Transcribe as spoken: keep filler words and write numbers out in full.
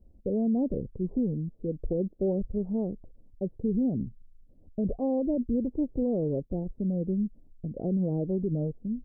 for another to whom she had poured forth her heart as to him, and all that beautiful flow of fascinating and unrivaled emotion?